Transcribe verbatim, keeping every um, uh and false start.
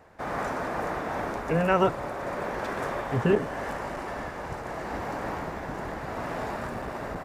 And another. That's it.